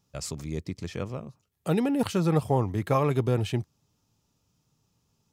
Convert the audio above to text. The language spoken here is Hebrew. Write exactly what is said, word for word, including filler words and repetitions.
הסובייטית לשעבר? אני מניח שזה נכון, בעיקר לגבי אנשים